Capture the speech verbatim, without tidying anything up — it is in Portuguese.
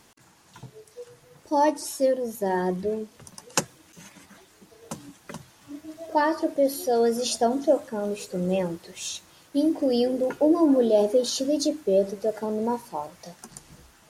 Pode ser usado. Quatro pessoas estão tocando instrumentos, incluindo uma mulher vestida de preto tocando uma flauta.